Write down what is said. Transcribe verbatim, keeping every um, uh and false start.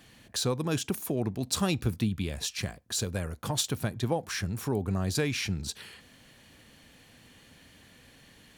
are the most affordable type of D B S check, so they're a cost-effective option for organisations.